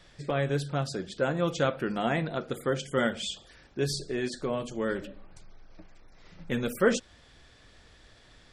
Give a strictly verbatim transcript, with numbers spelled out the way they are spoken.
By this passage, Daniel chapter nine at the first verse. This is God's word. In the first